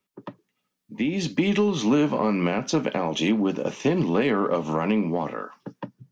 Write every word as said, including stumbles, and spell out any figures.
These beetles live on mats of algae with a thin layer of running water.